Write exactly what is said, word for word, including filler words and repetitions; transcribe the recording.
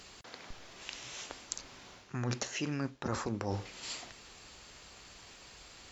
мультфильмы про футбол